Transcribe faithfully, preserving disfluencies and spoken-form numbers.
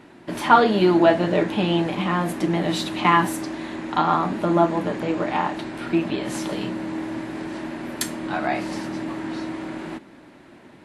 tell you whether their pain has diminished past um, the level that they were at previously. All right.